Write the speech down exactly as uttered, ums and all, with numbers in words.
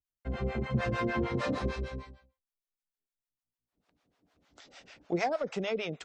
We have a Canadian